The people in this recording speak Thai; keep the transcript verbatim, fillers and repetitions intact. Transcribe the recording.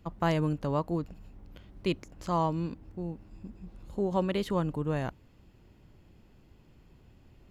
ออกไปอะมึงแต่ว่ากูติดซ้อมกูครูเขาไม่ได้ชวนกูด้วยอะ